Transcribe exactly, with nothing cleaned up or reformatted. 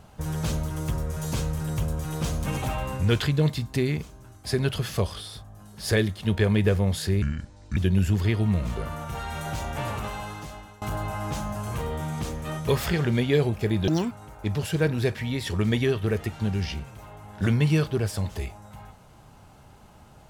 Notre identité, c'est notre force, celle qui nous permet d'avancer et de nous ouvrir au monde. Offrir le meilleur aux Calédoniens et pour cela nous appuyer sur le meilleur de la technologie, le meilleur de la santé.